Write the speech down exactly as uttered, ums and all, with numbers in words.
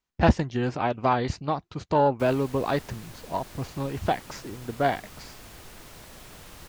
Passengers are advised not to store valuable items or personal effects in the bags.